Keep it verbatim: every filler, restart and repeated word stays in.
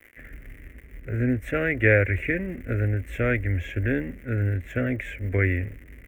D netta i iɛerken, d netta i imeslen, d netta i yessewwayen.